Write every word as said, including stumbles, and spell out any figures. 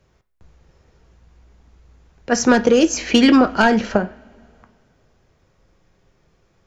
посмотреть фильм альфа